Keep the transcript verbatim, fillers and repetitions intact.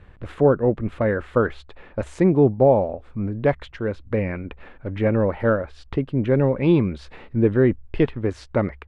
The fort opened fire first, a single ball from the dexterous band of General Harris taking General Ames in the very pit of his stomach,